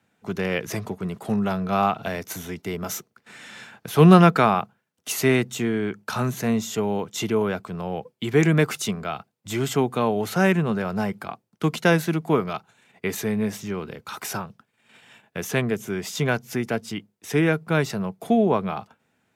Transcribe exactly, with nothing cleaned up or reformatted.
で全国に混乱が、えー、続いています。そんな中、寄生虫感染症治療薬のイベルメクチンが重症化を抑えるのではないかと期待する声が エスエヌエス 上で拡散。先月しちがつついたち、製薬会社のコーアが